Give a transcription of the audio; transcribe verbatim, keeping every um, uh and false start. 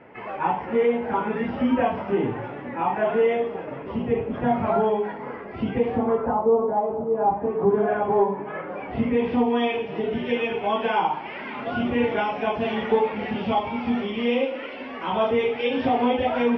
আজকে সামনে যে শীত আসছে, আমরা যে শীতের পিঠা খাবো, শীতের সময় চাদর গায়ে দিয়ে রাস্তায় ঘুরে বেড়াবো, শীতের সময়ের যে বিকেলের মজা, শীতের গাছগাছালি প্রকৃতি সবকিছু মিলিয়ে আমাদের এই সময়টাকে